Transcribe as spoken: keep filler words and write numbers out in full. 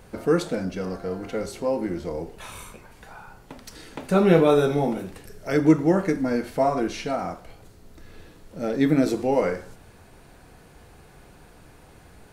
The first Angelica, which I was twelve years old. Oh my God. Tell me about that moment. I would work at my father's shop, uh, even as a boy.